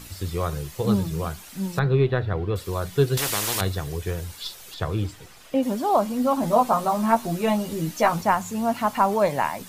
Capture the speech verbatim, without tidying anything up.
十几万而已，或二十几万，嗯嗯、三个月加起来五六十万，对这些房东来讲，我觉得小意思。欸，可是我听说很多房东他不愿意降价，是因为他怕未来